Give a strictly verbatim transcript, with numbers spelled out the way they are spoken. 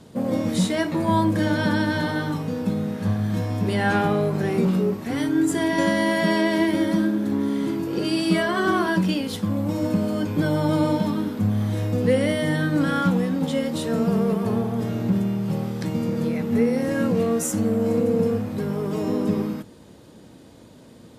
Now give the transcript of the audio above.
Przebłąkał, miał w ręku pędzel i jakieś płótno. Był małym dzieciom, nie było smutno.